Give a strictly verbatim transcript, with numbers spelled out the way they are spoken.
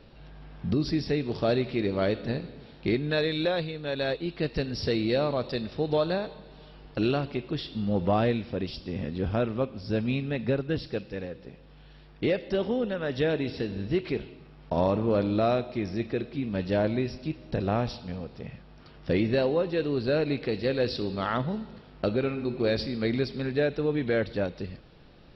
दूसरी सही बुखारी की रिवायत है कि इन्ना लिल्लाहि मलाइकतन सय्यारतन फुदला, अल्लाह के कुछ मोबाइल फरिश्ते हैं जो हर वक्त जमीन में गर्दिश करते रहते हैं। यब्तगून मजालिस ज़िक्र, और वो अल्लाह के जिक्र की मजालिस की तलाश में होते हैं। फ़इज़ा वजदू ज़ालिका जलसू मअहुम, अगर उनको कोई ऐसी मजलिस मिल जाए तो वो भी बैठ जाते हैं।